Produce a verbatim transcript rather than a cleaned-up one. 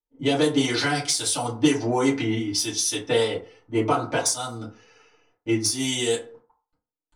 il y avait des gens qui se sont dévoués, puis c'était des bonnes personnes. Il dit,